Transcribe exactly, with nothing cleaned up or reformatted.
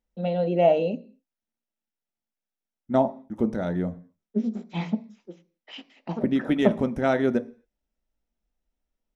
Meno di lei? No, il contrario. Quindi, quindi è il contrario de-